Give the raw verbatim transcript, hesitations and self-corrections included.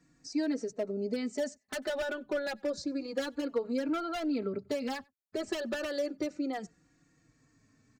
Acciones estadounidenses acabaron con la posibilidad del gobierno de Daniel Ortega de salvar al ente financiero